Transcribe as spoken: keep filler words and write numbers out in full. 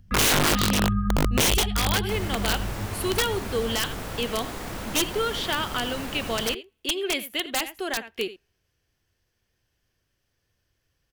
মেয়ে আওয়াধের নবাব সুজা-উদ-দৌলা এবং দ্বিতীয় শাহ আলমকে বলেন ইংরেজদের ব্যস্ত রাখতে।